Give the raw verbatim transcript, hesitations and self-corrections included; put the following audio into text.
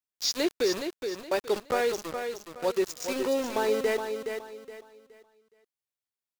Sleeping, by comparison, was a single-minded